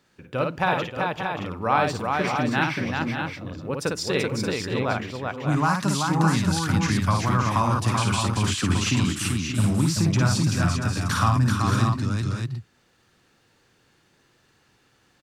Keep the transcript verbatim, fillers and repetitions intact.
Doug Padgett, Padgett on the rise of Christian nationalism. What's at stake in this election? We lack a story in this country about what our politics are supposed to achieve. And when we suggest that the common good